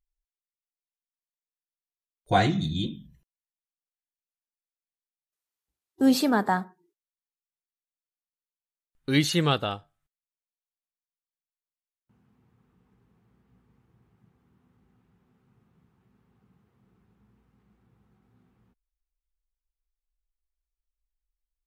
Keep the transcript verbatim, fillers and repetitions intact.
怀疑 의심하다 의심하다